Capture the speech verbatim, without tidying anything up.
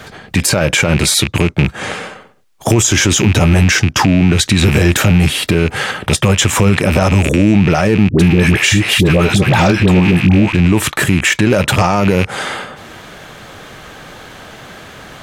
Die Zeit scheint es zu drücken. Russisches Untermenschentum, das diese Welt vernichte. Das deutsche Volk erwerbe Ruhm bleibend in der Geschichte, weil es mit Haltung und Mut den Luftkrieg still ertrage.